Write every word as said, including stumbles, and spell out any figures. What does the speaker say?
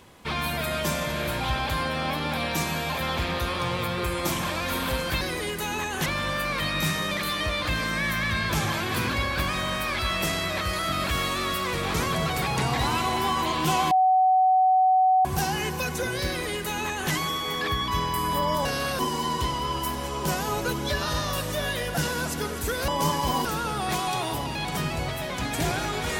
Tell me